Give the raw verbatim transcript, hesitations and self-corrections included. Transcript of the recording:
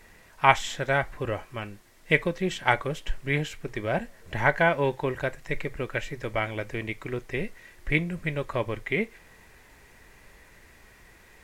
আশরাফুর রহমান। একত্রিশ আগস্ট বৃহস্পতিবার ঢাকা ও কলকাতা থেকে প্রকাশিত বাংলা দৈনিকগুলোতে ভিন্ন ভিন্ন খবরকে